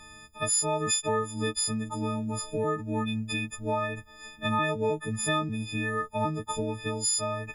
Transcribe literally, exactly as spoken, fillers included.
I saw the stars lips in the gloom with horrid warning beats wide, and I welcome found me here on the cold hillside.